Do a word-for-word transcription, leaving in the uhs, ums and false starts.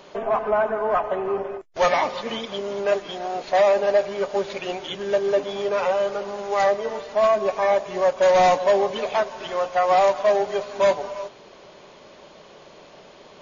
الرحمن الرحيم والعصر إن الإنسان لفي خسر إلا الذين آمنوا وعملوا الصالحات وتواصوا بالحق وتواصوا بالصبر.